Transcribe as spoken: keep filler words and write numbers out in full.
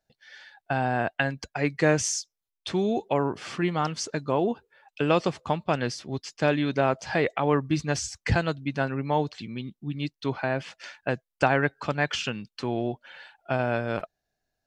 Uh, and I guess two or three months ago, a lot of companies would tell you that, hey, our business cannot be done remotely. We, we need to have a direct connection to uh,